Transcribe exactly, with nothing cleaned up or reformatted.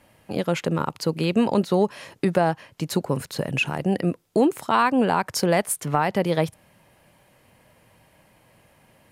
ihre Stimme abzugeben und so über die Zukunft zu entscheiden. Im Umfragen lag zuletzt weiter die Rechts